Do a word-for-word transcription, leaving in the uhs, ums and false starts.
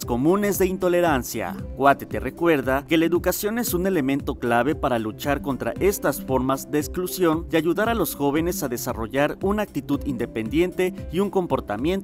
comunes de intolerancia. Guate te recuerda que la educación es un elemento clave para luchar contra estas formas de exclusión y ayudar a los jóvenes a desarrollar una actitud independiente y un comportamiento